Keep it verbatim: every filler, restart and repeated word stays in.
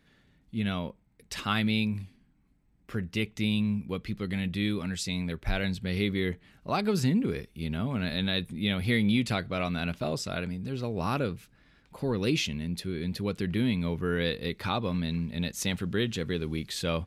you know, timing, predicting what people are going to do, understanding their patterns, behavior. A lot goes into it, you know, and, and I, you know, hearing you talk about on the N F L side, I mean, there's a lot of correlation into into what they're doing over at, at Cobham and, and at Sanford Bridge every other week. So